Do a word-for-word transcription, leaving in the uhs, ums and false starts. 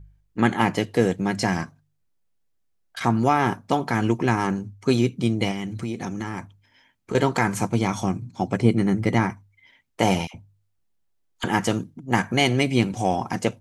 มันอาจจะเกิดมาจากคำว่าต้องการลุกลานเพื่อยึดดินแดนเพื่อยึดอำนาจเพื่อต้องการทรัพยากรของประเทศนั้นๆก็ได้แต่มันอาจจะหนักแน่นไม่เพียงพออาจจะ